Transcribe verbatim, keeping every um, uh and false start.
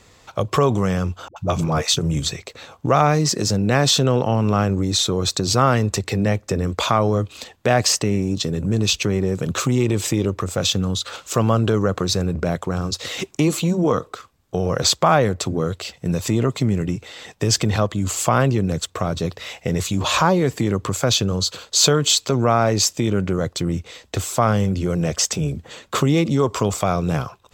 a program of Meister Music. Rise is a national online resource designed to connect and empower backstage and administrative and creative theater professionals from underrepresented backgrounds. If you work or aspire to work in the theater community, this can help you find your next project. And if you hire theater professionals, search the Rise Theater Directory to find your next team. Create your profile now.